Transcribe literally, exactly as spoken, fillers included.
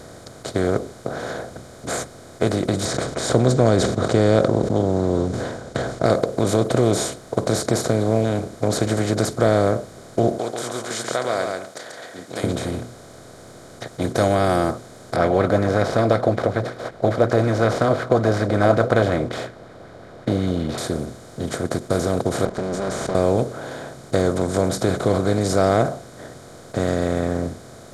que ele, ele diz que somos nós, porque o, a, os outros, outras questões vão, vão ser divididas para outros grupos de trabalho. Entendi. Então a, a organização da confraternização ficou designada para a gente. Isso. A gente vai ter que fazer uma confraternização, é, vamos ter que organizar. É,